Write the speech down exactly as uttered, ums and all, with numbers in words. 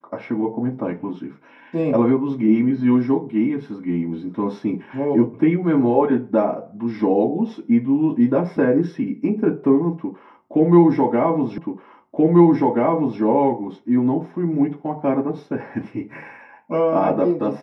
Ela chegou a comentar, inclusive. Ela Sim. veio dos games e eu joguei esses games. Então, assim, eu Oh, tenho memória da, dos jogos e, do, e da série em si. Entretanto, como eu jogava os, como eu jogava os jogos, eu não fui muito com a cara da série. A ah, entendi. adaptação.